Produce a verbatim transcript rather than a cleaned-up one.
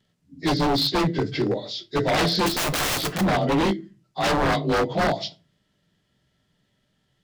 is instinctive to us. If I see something as a commodity, I want low cost.